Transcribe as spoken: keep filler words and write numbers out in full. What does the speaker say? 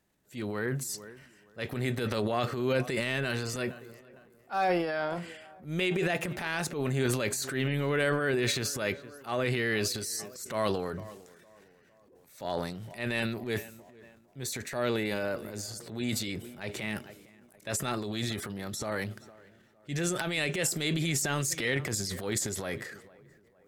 few words. Like when he did the wahoo at the end, I was just like, oh yeah, maybe that can pass. But when he was like screaming or whatever, it's just like all I hear is just Star-Lord falling. And then with Mister Charlie uh, as Luigi, I can't. That's not Luigi for me. I'm sorry. He doesn't. I mean, I guess maybe he sounds scared because his voice is like